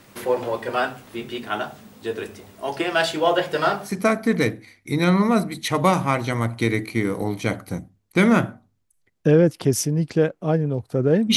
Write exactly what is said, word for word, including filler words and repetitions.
فورم هو كمان في بيك على Cedrettin. Okey, ماشي واضح تمام. Aksi takdirde inanılmaz bir çaba harcamak gerekiyor olacaktı. Değil mi? Evet, kesinlikle aynı noktadayım.